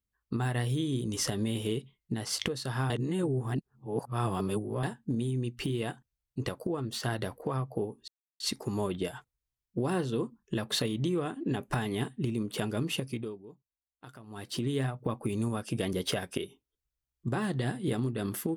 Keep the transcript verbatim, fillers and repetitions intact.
Mara hii nisamehe na sitosahau wao wameua, mimi pia nitakuwa msaada kwako siku moja. Wazo la kusaidiwa na panya lilimchangamsha kidogo, akamwachilia kwa kuinua kiganja chake. Baada ya muda mfupi